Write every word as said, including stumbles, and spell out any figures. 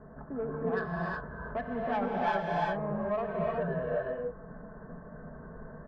Now, what do you tell us about the